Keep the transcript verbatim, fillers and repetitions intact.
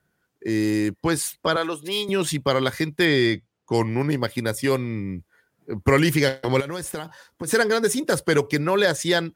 eh, pues para los niños y para la gente con una imaginación prolífica como la nuestra, pues eran grandes cintas, pero que no le hacían